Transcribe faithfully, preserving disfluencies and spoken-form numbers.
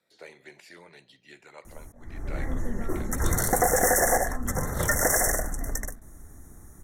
Questa invenzione gli diede la tranquillità economica necessaria per la propria pensione.